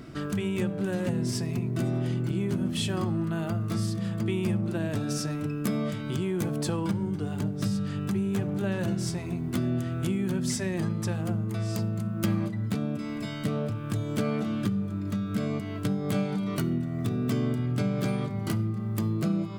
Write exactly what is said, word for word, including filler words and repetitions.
Be a blessing, you have shown us. Be a blessing, you have told us. Be a blessing, you have sent us.